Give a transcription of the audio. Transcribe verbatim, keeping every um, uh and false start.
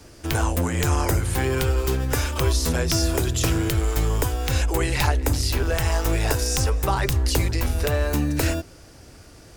Now we are a few whose face for the truth. We had to land, we have survived to defend.